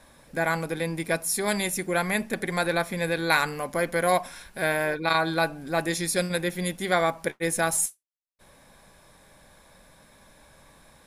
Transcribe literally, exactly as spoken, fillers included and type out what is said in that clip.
Daranno delle indicazioni sicuramente prima della fine dell'anno, poi però eh, la, la- la decisione definitiva va presa a